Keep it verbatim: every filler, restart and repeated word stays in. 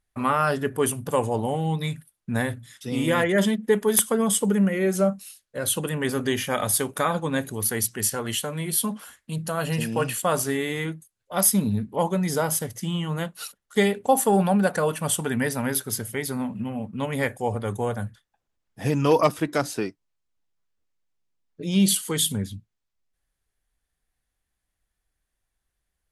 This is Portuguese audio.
mais, depois um provolone, né? E Sim. aí a gente depois escolhe uma sobremesa. É, A sobremesa deixa a seu cargo, né? Que você é especialista nisso. Então a gente pode Sim. fazer assim, organizar certinho, né? Porque qual foi o nome daquela última sobremesa mesmo que você fez? Eu não, não, não me recordo agora. Renault Africassé. Isso, foi isso mesmo.